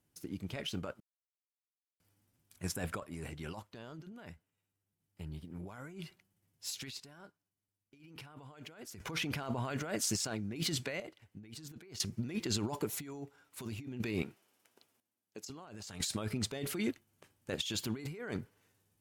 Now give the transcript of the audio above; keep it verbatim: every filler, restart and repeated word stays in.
that you can catch them, but as they've got you, they had your lockdown, didn't they? And you're getting worried, stressed out, eating carbohydrates. They're pushing carbohydrates. They're saying meat is bad. Meat is the best. Meat is a rocket fuel for the human being. It's a lie. They're saying smoking's bad for you. That's just a red herring.